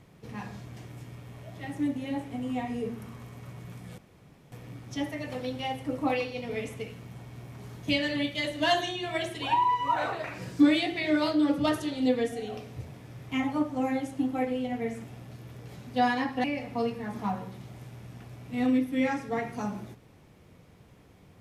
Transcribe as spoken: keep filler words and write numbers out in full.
Jasmine Diaz, N E I U. Jessica Dominguez, Concordia University. Kayla Enriquez, Wesleyan University. Maria Figueroa, Northwestern University. Annabelle Flores, Concordia University. Joanna Frey, Holy Cross College. Naomi Frias, Wright College.